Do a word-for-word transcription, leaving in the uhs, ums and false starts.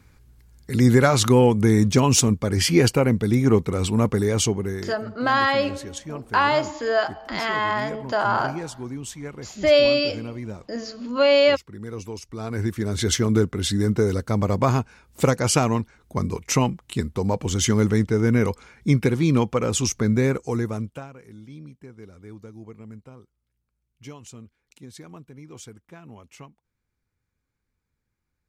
El liderazgo de Johnson parecía estar en peligro tras una pelea sobre la financiación federal que puso al gobierno en riesgo de un cierre justo antes de Navidad. Los primeros dos planes de financiación del presidente de la Cámara Baja fracasaron cuando Trump, quien toma posesión el veinte de enero, intervino para suspender o levantar el límite de la deuda gubernamental. Johnson, quien se ha mantenido cercano a Trump,